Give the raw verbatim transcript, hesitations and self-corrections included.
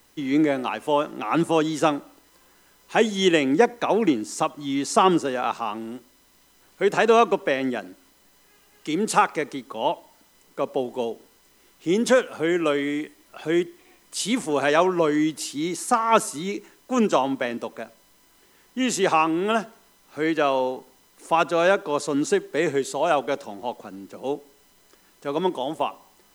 醫院嘅牙科眼科醫生喺二零一九年十二月三十日下午，佢睇到一個病人檢測嘅結果個報告，顯出佢類佢似乎係有類似沙士冠狀病毒嘅。於是下午咧，佢就發咗一個信息俾佢所有嘅同學群組，就咁樣講法。